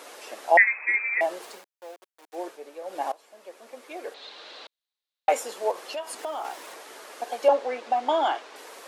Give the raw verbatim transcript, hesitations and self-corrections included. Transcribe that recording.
All programs to control the keyboard, video, mouse from different computers. Devices work just fine, but they don't read my mind.